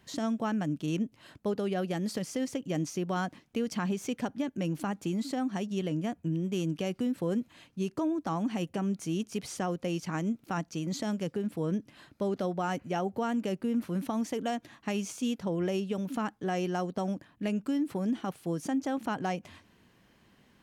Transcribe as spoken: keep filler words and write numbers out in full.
相關文件。報道有引述消息人士話，調查係涉及一名發展商喺二零一五年嘅捐款，而工黨係禁止接受地產發展商嘅捐款。報道話，有關嘅捐款方式呢係試圖利用法例漏洞，令捐款合乎新州法例。